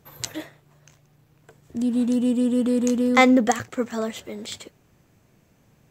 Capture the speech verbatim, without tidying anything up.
And the back propeller spins too.